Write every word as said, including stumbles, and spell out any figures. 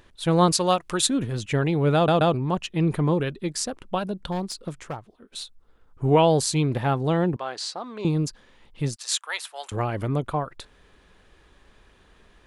Sir Launcelot pursued his journey without much incommoded except by the taunts of travellers, who all seemed to have learned by some means his disgraceful drive in the cart.